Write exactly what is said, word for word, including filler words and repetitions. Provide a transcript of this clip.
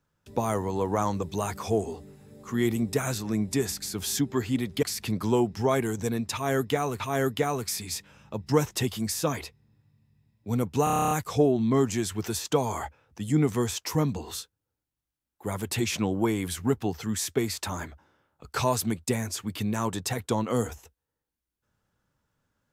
spiral around the black hole, creating dazzling disks of superheated gas can glow brighter than entire gal higher galaxies, a breathtaking sight. When a black hole merges with a star, the universe trembles. Gravitational waves ripple through space-time, a cosmic dance we can now detect on Earth.